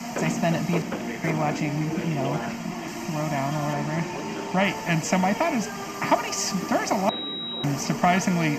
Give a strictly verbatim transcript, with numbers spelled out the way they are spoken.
I spend at B three watching, you know, Throwdown or whatever. Right, and so my thought is, how many, there's a lot, surprisingly,